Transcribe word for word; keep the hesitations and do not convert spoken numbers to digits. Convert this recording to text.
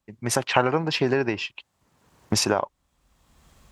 Mesela çarların da şeyleri değişik. Mesela